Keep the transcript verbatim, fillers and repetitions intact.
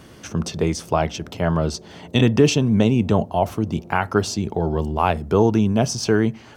from today's flagship cameras. In addition, many don't offer the accuracy or reliability necessary